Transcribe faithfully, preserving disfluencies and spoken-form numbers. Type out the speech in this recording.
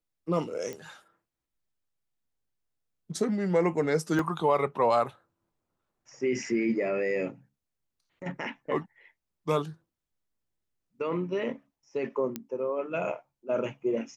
No me venga. Soy muy malo con esto. Yo creo que voy a reprobar. Sí, sí, ya veo. Ok, dale. ¿Dónde se controla la respiración?